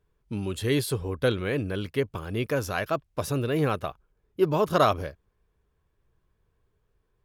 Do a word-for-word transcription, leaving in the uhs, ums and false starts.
مجھے اس ہوٹل میں نل کے پانی کا ذائقہ پسند نہیں آتا، یہ بہت خراب ہے۔